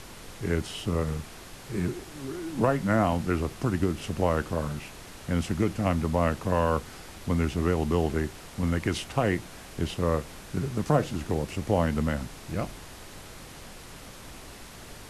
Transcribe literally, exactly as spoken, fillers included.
It's uh, it, right now there's a pretty good supply of cars, and it's a good time to buy a car when there's availability. When it gets tight, it's uh, the, the prices go up, supply and demand. Yep.